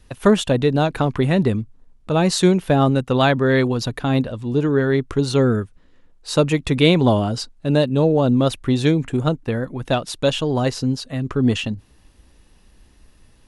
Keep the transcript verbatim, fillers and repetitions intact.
At first I did not comprehend him, but I soon found that the library was a kind of literary preserve, subject to game laws, and that no one must presume to hunt there without special license and permission.